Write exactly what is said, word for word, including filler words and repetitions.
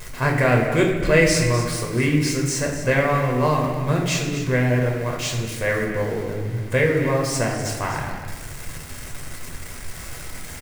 I got a good place amongst the leaves that set there on a log, munching the bread and watching the fairy bowl, and very well satisfied.